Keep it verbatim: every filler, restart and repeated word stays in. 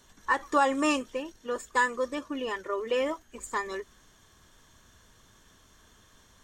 Actualmente, los tangos de Julián Robledo están olvidados.